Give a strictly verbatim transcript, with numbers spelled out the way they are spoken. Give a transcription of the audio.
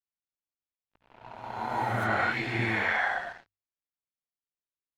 Over here.